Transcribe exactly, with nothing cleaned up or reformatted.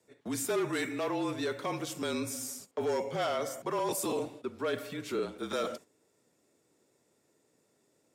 We celebrate not only the accomplishments of our past, but also the bright future that